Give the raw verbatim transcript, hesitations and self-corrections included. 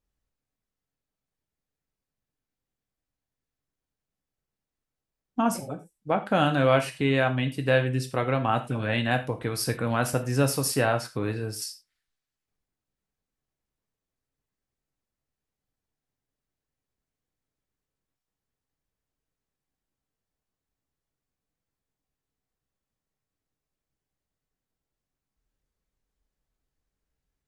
Nossa, ba- bacana. Eu acho que a mente deve desprogramar também, né? Porque você começa a desassociar as coisas.